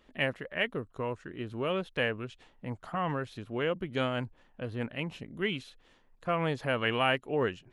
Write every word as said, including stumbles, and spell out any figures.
After agriculture is well established and commerce is well begun, as in ancient Greece, colonies have a like origin.